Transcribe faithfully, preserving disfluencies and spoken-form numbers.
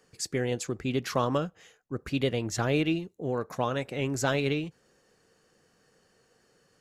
experience repeated trauma, repeated anxiety, or chronic anxiety.